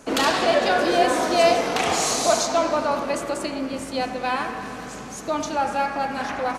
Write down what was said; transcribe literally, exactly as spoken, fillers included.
Na treťom mieste počtom bodov dvestosedemdesiatdva skončila základná škola